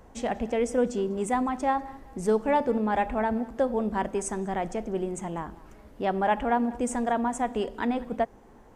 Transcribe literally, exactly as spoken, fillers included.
एकोणीसशे अठ्ठेचाळीस रोजी निजामाच्या जोखडातून मराठवाडा मुक्त होऊन भारतीय संघराज्यात विलीन झाला। या मराठवाडा मुक्ती संग्रामासाठी अनेक हुतात्मा